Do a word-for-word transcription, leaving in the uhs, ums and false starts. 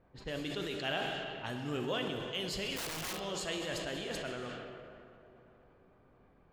este ámbito de cara al nuevo año. Enseguida vamos a ir hasta allí, hasta la